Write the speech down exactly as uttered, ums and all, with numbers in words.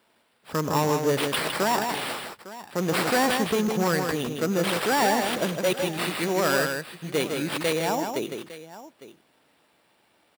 from all of this stress, from the stress of being quarantined, from the stress of making sure that you stay healthy.